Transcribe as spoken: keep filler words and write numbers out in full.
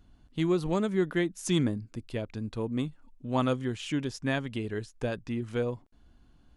"He was one of your great seamen," the captain told me, "one of your shrewdest navigators, that D'Urville."